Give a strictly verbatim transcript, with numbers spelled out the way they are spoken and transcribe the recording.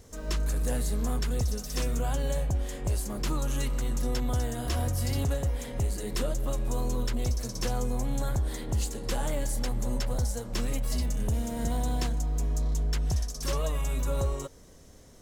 Когда зима придет в феврале, я смогу жить, не думая о тебе. И зайдет пополудни, когда луна, лишь тогда я смогу позабыть тебя. Твои голос